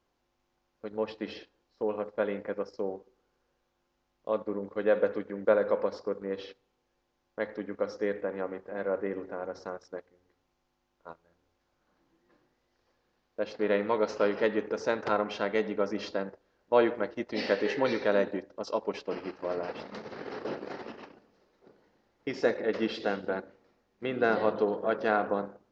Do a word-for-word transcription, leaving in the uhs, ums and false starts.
hogy most is szólhat felénk ez a szó. Add, Urunk, hogy ebbe tudjunk belekapaszkodni, és meg tudjuk azt érteni, amit erre a délutánra szánsz nekünk. Ámen. Testvéreim, magasztaljuk együtt a Szent Háromság egyigaz Istent, valljuk meg hitünket, és mondjuk el együtt az apostoli hitvallást. Hiszek egy Istenben, mindenható Atyában,